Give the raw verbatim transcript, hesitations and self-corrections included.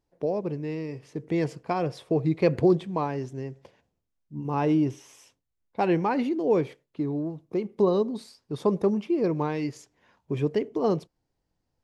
Pobre, né? Você pensa, cara, se for rico é bom demais, né? Mas, cara, imagina hoje que eu tenho planos, eu só não tenho muito dinheiro, mas hoje eu tenho planos.